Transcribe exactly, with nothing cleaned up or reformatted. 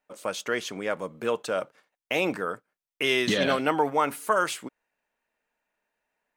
frustration. We have a built up anger is, yeah. you know, number one, first,